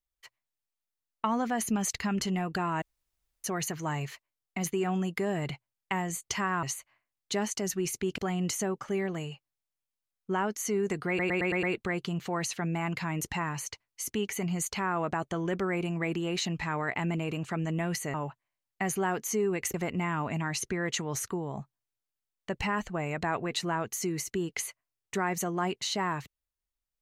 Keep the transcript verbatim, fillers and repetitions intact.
All of us must come to know God, source of life, as the only good, as Taos, just as we speak explained so clearly. Lao Tzu, the great, great, great breaking force from mankind's past, speaks in his Tao about the liberating radiation power emanating from the Gnosis, as Lao Tzu exhibits it now in our spiritual school. The pathway about which Lao Tzu speaks drives a light shaft